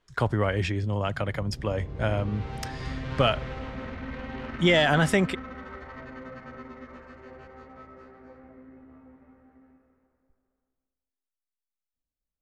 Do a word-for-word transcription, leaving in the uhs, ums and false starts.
copyright issues and all that kind of come into play. Um, but yeah, and I think